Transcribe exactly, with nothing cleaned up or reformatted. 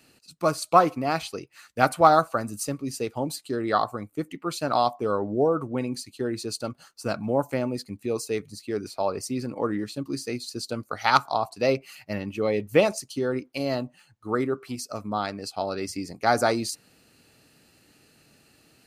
spike nationally. That's why our friends at SimpliSafe Home Security are offering fifty percent off their award-winning security system so that more families can feel safe and secure this holiday season. Order your SimpliSafe system for half off today and enjoy advanced security and greater peace of mind this holiday season. Guys, I use